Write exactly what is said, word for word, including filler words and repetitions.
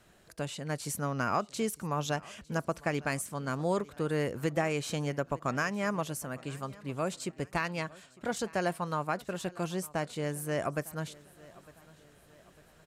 Ktoś nacisnął na odcisk, może napotkali Państwo na mur, który wydaje się nie do pokonania, może są jakieś wątpliwości, pytania. Proszę telefonować, proszę korzystać z obecności.